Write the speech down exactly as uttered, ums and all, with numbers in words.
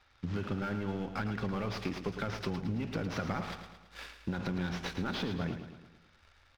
w wykonaniu Ani Komorowskiej z podcastu Nie plać zabaw. Natomiast naszej bajki